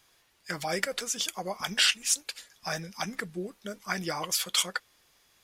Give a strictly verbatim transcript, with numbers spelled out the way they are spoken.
Er weigerte sich aber anschließend, einen angebotenen Einjahresvertrag